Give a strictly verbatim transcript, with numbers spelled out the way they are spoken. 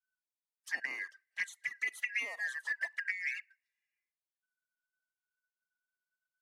Too bad. That's, that's the rules.